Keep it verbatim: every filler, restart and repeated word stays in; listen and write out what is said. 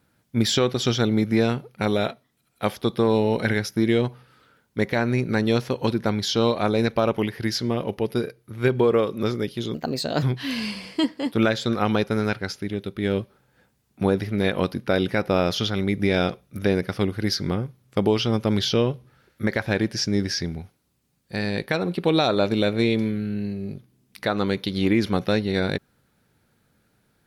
Μισώ τα social media, αλλά αυτό το εργαστήριο με κάνει να νιώθω ότι τα μισώ, αλλά είναι πάρα πολύ χρήσιμα, οπότε δεν μπορώ να συνεχίσω. Τα μισώ. Τουλάχιστον άμα ήταν ένα εργαστήριο το οποίο μου έδειχνε ότι τα υλικά τα social media δεν είναι καθόλου χρήσιμα, θα μπορούσα να τα μισώ με καθαρή τη συνείδησή μου. Ε, κάναμε και πολλά άλλα, δηλαδή μ, κάναμε και γυρίσματα για...